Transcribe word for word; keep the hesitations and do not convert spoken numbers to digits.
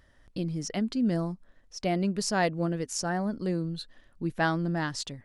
In his empty mill, standing beside one of its silent looms, we found the master.